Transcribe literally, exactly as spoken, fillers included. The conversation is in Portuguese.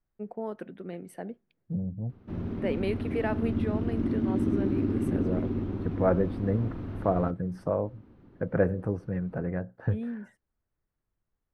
um com o outro do meme, sabe? Uhum. Daí meio que virava um idioma entre os nossos amigos, sabe? Exato. Tipo, a gente nem fala, a gente só representa os memes, tá ligado? Isso.